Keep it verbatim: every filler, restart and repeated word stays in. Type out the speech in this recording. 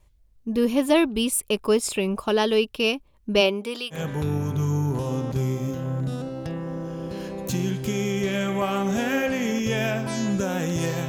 দুহেজাৰ বিছ একৈছ শৃংখলালৈকে বেণ্ডেলিগাৰ